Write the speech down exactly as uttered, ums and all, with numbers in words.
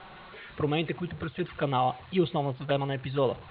промените, които предстоят в канала и основната тема на епизода.